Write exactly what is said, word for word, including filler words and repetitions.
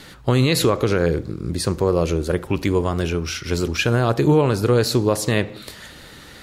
Oni nie sú akože, by som povedal, že zrekultivované, že už že zrušené, ale tie uholné zdroje sú vlastne